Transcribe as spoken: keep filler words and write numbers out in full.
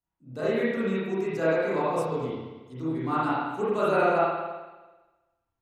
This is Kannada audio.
ದಯವಿಟ್ಟು ನೀವ್ ಕೂತಿದ್ ಜಾಗಕ್ಕೆ ವಾಪಸ್ ಹೋಗಿ. ಇದು ವಿಮಾನ, ಫುಡ್ ಬಜಾರ್ ಅಲ್ಲ!